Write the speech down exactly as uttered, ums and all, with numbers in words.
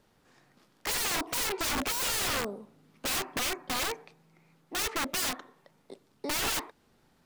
Go, Badger, go! Bark, bark, bark. Now for bark. Let up.